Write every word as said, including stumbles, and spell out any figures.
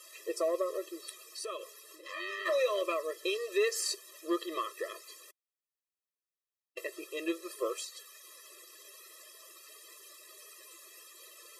It's all about rookies. So, really all about rookies. In this rookie mock draft, at the end of the first,